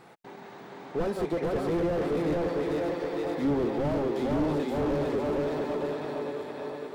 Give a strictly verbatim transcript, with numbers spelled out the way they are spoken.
Once you get familiar with it, you will want to use it forever.